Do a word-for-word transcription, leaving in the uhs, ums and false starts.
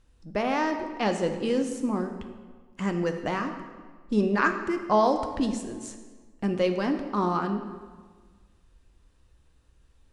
bad as it is smart. And with that, he knocked it all to pieces, and they went on